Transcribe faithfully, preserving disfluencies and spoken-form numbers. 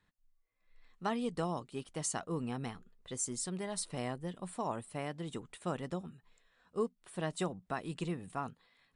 Varje dag gick dessa unga män, precis som deras fäder och farfäder gjort före dem, upp för att jobba i gruvan